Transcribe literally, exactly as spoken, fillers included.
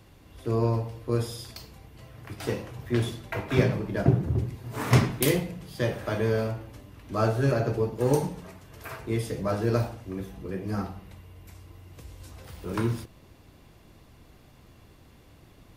So first check fuse okey atau tidak. Okey, set pada buzzer ataupun ohm. Okey, set buzzer lah, boleh, boleh dengar. Sorry.